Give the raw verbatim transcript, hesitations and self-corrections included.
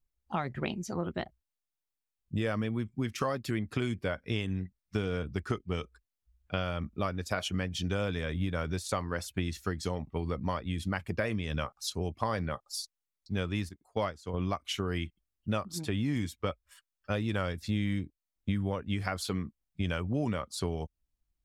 arguing a little bit. Yeah, I mean, we've we've tried to include that in the the cookbook. Um, like Natasha mentioned earlier, you know, there's some recipes, for example, that might use macadamia nuts or pine nuts. You know, these are quite sort of luxury nuts mm-hmm. to use. But, uh, you know, if you, you want, you have some, you know, walnuts or